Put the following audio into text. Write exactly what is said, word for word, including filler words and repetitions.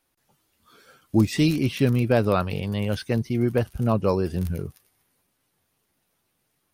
Wyt ti eisiau mi feddwl am un neu oes gen ti rhywbeth penodol iddyn nhw?